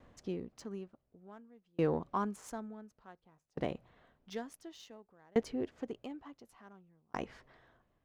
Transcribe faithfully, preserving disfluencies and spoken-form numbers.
ask you to leave one review on someone's podcast today, just to show gratitude for the impact it's had on your life.